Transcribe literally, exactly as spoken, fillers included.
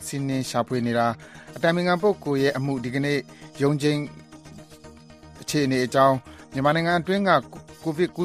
စီးနင်းရှာဖွေနေတာအတိုင်ပင်ခံပုဂ္ဂိုလ်ရဲ့အမှုဒီကနေ့ရုံးချိန်းအခြေအနေအကြောင်းမြန်မာနိုင်ငံအတွင်းကကိုဗစ်